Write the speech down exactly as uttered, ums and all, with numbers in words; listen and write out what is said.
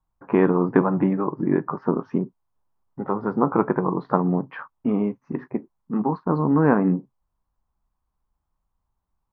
vaqueros, de bandidos y de cosas así. Entonces no creo que te va a gustar mucho. Y si es que buscas uno de aventura,